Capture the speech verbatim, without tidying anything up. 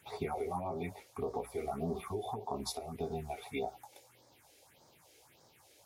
energía renovable proporcionan un flujo constante de energía.